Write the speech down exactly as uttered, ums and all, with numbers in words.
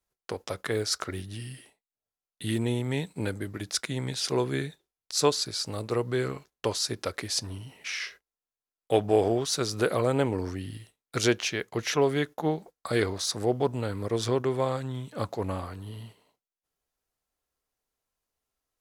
to také sklidí. Jinými nebiblickými slovy, co jsi nadrobil, to si taky sníš. O Bohu se zde ale nemluví. Řeč je o člověku a jeho svobodném rozhodování a konání.